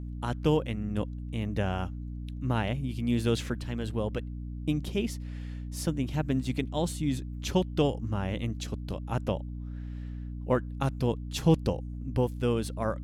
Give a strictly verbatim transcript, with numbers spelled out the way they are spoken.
Ato and no, and uh, Mae. You can use those for time as well. But in case something happens, you can also use Chotto Mae and Chotto Ato. Or Ato Chotto. Both those are